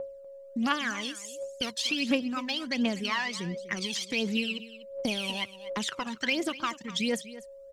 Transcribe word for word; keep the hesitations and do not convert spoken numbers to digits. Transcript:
Mas eu tive, no meio da minha viagem, a gente teve, é, acho que foram três ou quatro dias